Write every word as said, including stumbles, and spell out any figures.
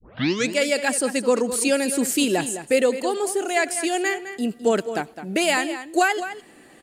Puede que haya casos de corrupción en sus filas, pero cómo se reacciona importa. Vean cuál